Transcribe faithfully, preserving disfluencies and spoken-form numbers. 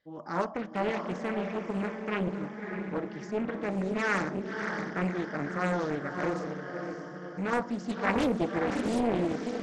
o a otras tareas que sean un poco más tranquilas, porque siempre terminás bastante cansado de la cabeza. No físicamente, pero sí